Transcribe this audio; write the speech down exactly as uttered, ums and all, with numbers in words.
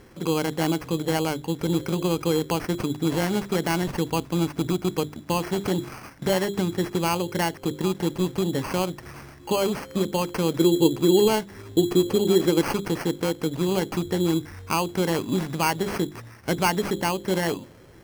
Govora tematskog dela kulturnih krugova koji je posvećen književnosti, a danas je u potpunosti biti posvećen devetom festivalu kratkoj priče Kikinda Short, koji je počeo drugog jula. U Kikindi završit će se petog jula čitanjem autora iz dvadeset, dvadeset autora